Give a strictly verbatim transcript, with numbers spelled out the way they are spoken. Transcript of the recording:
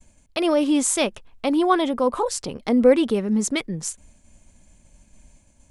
Anyway, he's sick, and he wanted to go coasting, and Birdie gave him his mittens.